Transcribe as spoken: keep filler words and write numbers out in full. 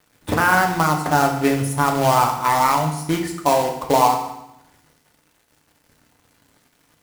Time must have been somewhere around six o'clock.